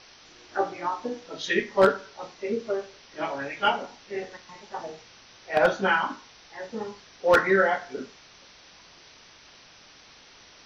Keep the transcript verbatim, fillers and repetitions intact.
of the office of city clerk of city clerk in Atlantic County, in Atlantic County, as now, as now, or hereafter,